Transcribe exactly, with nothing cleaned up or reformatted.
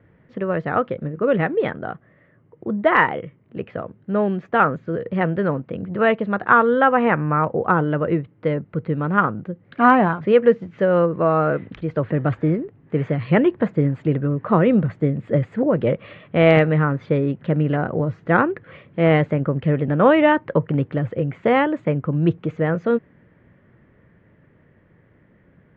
Så då var det så här, okej, okay, men vi går väl hem igen då. Och där, liksom, någonstans så hände någonting. Det verkar som att alla var hemma och alla var ute på tu man hand. Ah, ja. Så helt plötsligt så var Kristoffer Bastin, det vill säga Henrik Bastins lillebror och Karin Bastins eh, svåger, eh, med hans tjej Camilla Åstrand. Eh, sen kom Carolina Neurath och Niklas Engsell. Sen kom Micke Svensson.